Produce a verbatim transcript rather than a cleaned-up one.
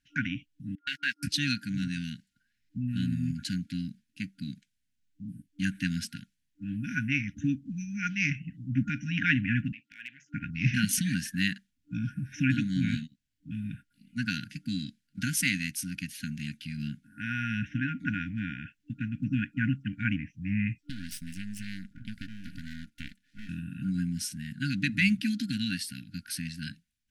人、うん、中学までは、うん、あのちゃんと結構やってました。まあね、高校はね、部活以外にもやることいっぱいありますからね。いや、そうですね。それとも、うん、なんか結構、惰性で続けてたんで、野球は。ああ、それだったら、まあ、他のことをやるってもありですね。そうですね、全然良かったかなって思いますね。なんか、勉強とかどうでした？学生時代。